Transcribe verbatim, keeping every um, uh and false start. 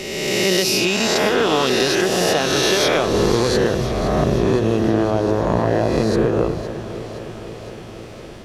East Airline District in San Francisco.